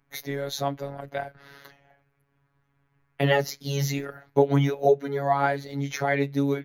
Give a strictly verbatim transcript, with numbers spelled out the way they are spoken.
or something like that. And that's easier. But when you open your eyes and you try to do it